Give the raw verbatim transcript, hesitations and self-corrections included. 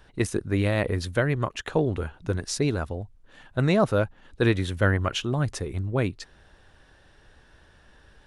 is that the air is very much colder than at sea level, and the other that it is very much lighter in weight.